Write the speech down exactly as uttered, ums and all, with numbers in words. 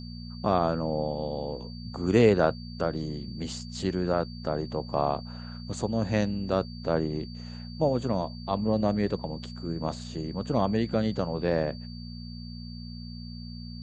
あの、グレーだったり、ミスチルだったりとか、その辺だったり、まあもちろん安室奈美恵とかも聞きますし、もちろんアメリカにいたので、